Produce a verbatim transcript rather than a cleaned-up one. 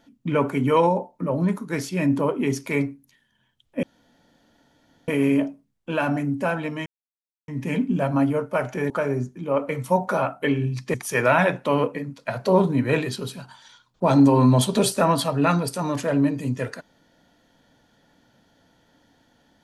Lo que yo, lo único que siento es que eh, lamentablemente la mayor parte de lo enfoca, el te- se da a, todo- en- a todos niveles. O sea, cuando nosotros estamos hablando, estamos realmente intercambiando